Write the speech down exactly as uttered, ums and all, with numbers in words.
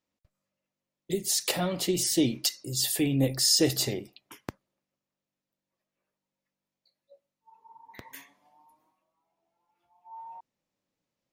Its county seat is Phenix City.